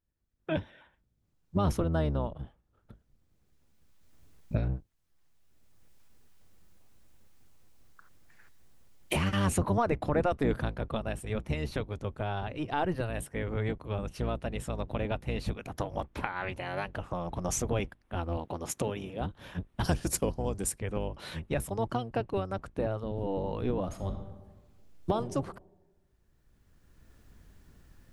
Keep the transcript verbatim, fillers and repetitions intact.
まあ、それなりの、うん。いやー、そこまでこれだという感覚はないですね。要は天職とか、いあるじゃないですか。よく、よくあの、巷にその、これが天職だと思った、みたいな、なんかその、このすごい、あの、このストーリーがあると思うんですけど、いや、その感覚はなくて、あの、要はその、満足